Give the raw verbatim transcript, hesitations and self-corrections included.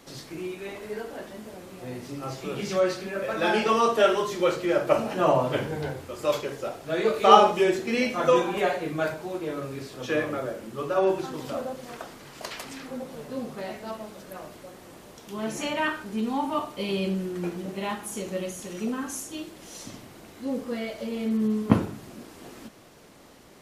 si iscrive e dopo la gente non eh, sì, sì, chi si vuole iscrivere a parlare? L'amico Motter non si può iscrivere a parlare. No, no. Sto scherzando. No, io, Fabio è iscritto. Fabio Via e Marconi avevano chiesto la parola. Vabbè, lo davo per scontato. Dunque, dopo, dopo. Buonasera di nuovo e mh, grazie per essere rimasti. Dunque, ehm,